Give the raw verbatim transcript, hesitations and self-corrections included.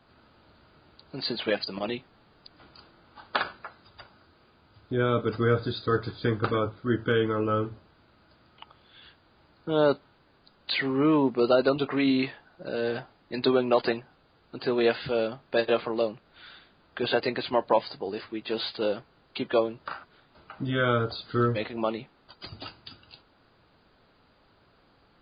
And since we have the money. Yeah, but we have to start to think about repaying our loan. Uh, true, but I don't agree uh, in doing nothing until we have uh, paid off our loan. Because I think it's more profitable if we just uh, keep going. Yeah, that's true. Making money.